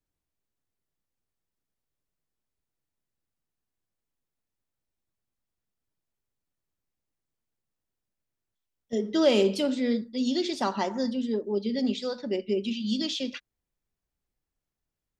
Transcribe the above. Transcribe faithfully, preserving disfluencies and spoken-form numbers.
呃，对，就是一个是小孩子，就是我觉得你说的特别对，就是一个是他